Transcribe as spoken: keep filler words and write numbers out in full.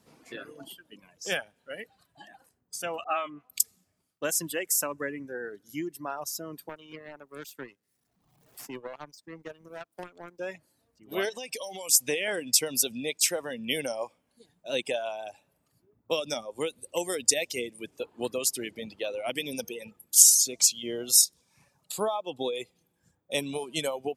Yeah. Everyone should be nice. Yeah, right? Yeah. So, um, Les and Jake celebrating their huge milestone twenty-year anniversary. See Wilhelm Scream getting to that point one day? We're, want? like, almost there in terms of Nick, Trevor, and Nuno. Yeah. Like, uh... Well, no, we're over a decade with the, well, those three have been together. I've been in the band six years, probably, and we'll, you know, we'll